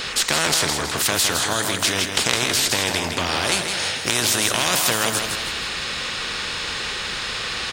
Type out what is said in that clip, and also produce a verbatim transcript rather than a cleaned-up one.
Wisconsin, where Professor Harvey J. Kaye is standing by. He is the author of